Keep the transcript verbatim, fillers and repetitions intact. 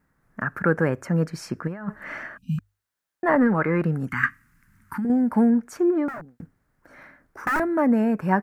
앞으로도 애청해 주시고요. 나는 월요일입니다. 공공칠육 구 년 만에 대학